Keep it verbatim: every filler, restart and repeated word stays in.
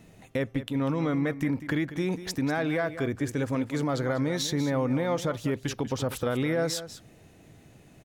Επικοινωνούμε με την Κρήτη. Στην άλλη άκρη της τηλεφωνικής μας γραμμής είναι ο νέος Αρχιεπίσκοπος Αυστραλίας,